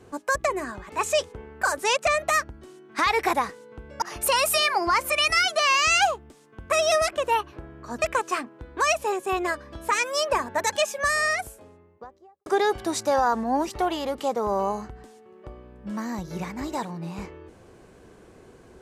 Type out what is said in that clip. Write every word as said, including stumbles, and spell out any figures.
取ったのは私、梢ちゃんとはるかだ。先生も忘れないでー。というわけで、こてかちゃん、萌先生のさんにんでお届けします。グループとしてはもう一人いるけど、まあいらないだろうね。